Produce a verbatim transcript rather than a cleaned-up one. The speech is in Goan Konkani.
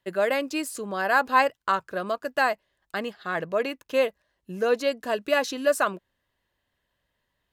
खेळगड्यांची सुमराभायर आक्रमकताय आनी हाडबडीत खेळ लजेक घालपी आशिल्लो सामको.